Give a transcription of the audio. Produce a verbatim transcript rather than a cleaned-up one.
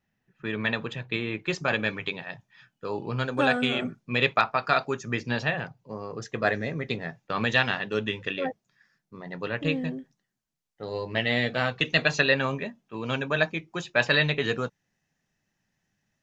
फिर मैंने पूछा कि किस बारे में मीटिंग है, तो उन्होंने बोला हाँ, कि हाँ। मेरे पापा का कुछ बिजनेस है, उसके बारे में मीटिंग है, तो हमें जाना है दो दिन के लिए। मैंने बोला ठीक है। हम्म। तो मैंने कहा कितने पैसे लेने होंगे, तो उन्होंने बोला कि कुछ पैसे लेने की जरूरत